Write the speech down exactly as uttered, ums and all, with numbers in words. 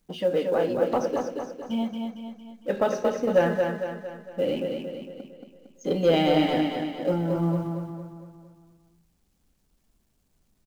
Deixa eu ver qual aí. Eu posso pesquisar. Eu posso pesquisar. Peraí. Se ele é. Hum...